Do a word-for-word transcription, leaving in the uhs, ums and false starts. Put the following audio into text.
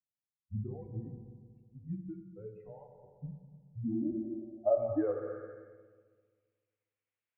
Delaunay studierte bei Jean-Baptiste Biot an der